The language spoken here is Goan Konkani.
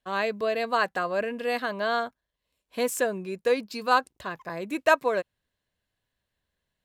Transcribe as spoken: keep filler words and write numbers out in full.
काय बरें वातावरण रे हांगां. हें संगीतय जिवाक थाकाय दिता पळय.